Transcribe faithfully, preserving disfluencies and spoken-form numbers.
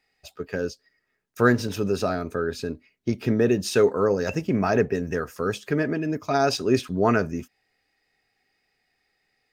because, for instance, with the Zion Ferguson, he committed so early. I think he might have been their first commitment in the class, at least one of the